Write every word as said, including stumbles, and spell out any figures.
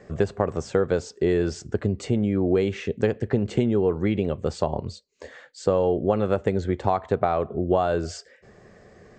This part of the service is the continuation, the, the continual reading of the Psalms. So one of the things we talked about was